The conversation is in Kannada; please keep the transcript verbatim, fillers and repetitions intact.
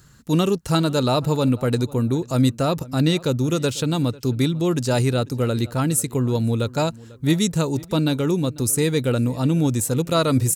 ಪುನರುತ್ಥಾನದ ಲಾಭವನ್ನು ಪಡೆದುಕೊಂಡು ಅಮಿತಾಭ್ ಅನೇಕ ದೂರದರ್ಶನ ಮತ್ತು ಬಿಲ್ಬೋರ್ಡ್ ಜಾಹೀರಾತುಗಳಲ್ಲಿ ಕಾಣಿಸಿಕೊಳ್ಳುವ ಮೂಲಕ ವಿವಿಧ ಉತ್ಪನ್ನಗಳು ಮತ್ತು ಸೇವೆಗಳನ್ನು ಅನುಮೋದಿಸಲು ಪ್ರಾರಂಭಿಸಿದರು.